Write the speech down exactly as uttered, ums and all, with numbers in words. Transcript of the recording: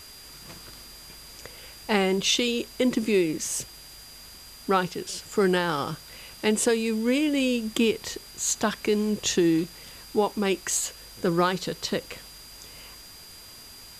And she interviews writers for an hour. And so you really get stuck into what makes the writer tick.